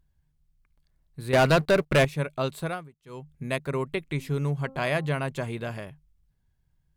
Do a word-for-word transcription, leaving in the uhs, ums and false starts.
ਜ਼ਿਆਦਾਤਰ ਪ੍ਰੈਸ਼ਰ ਅਲਸਰਾਂ ਵਿੱਚੋਂ necrotic tissue ਨੂੰ ਹਟਾਇਆ ਜਾਣਾ ਚਾਹੀਦਾ ਹੈ।